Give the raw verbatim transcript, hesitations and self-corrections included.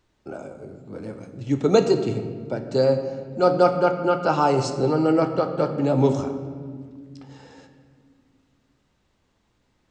uh, whatever. You permit it to him, but uh, not, not, not, not the highest, no, no, not, not, not Bina Muvcha.